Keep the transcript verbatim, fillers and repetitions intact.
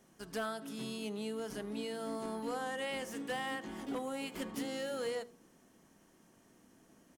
A donkey and you was a mule. What is it that we could do if